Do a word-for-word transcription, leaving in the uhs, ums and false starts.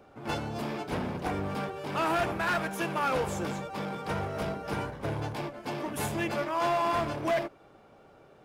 I heard maggots in my ulcers from sleeping on wet